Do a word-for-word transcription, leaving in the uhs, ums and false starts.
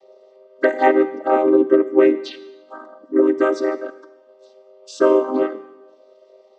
that added a little bit of weight, uh, really does add up. So, uh,